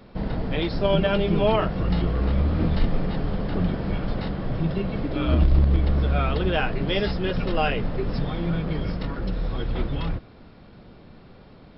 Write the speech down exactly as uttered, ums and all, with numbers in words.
Hey, he's slowing down even more. Uh, uh, look at that. He made us miss the light.